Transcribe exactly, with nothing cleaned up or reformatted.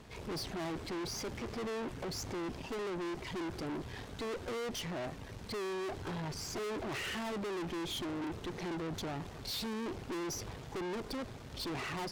is write to Secretary of State Hillary Clinton to urge her to uh, send a high delegation to Cambodia. She is committed. She has